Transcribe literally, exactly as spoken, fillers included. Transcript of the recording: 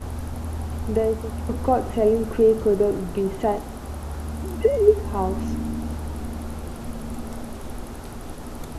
There is a food court selling Kueh Kodok beside this house.